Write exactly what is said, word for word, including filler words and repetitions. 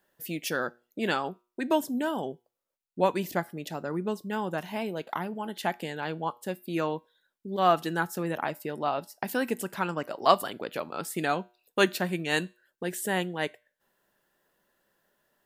future, you know, we both know what we expect from each other. We both know that, hey, like, I want to check in. I want to feel loved, and that's the way that I feel loved. I feel like it's like kind of like a love language almost, you know, like checking in, like saying like,